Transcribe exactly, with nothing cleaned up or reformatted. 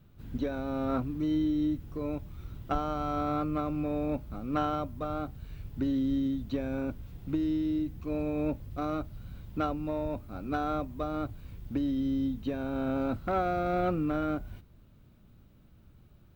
Ya biko anamo hanaba bija biko anamo hanaba bija hana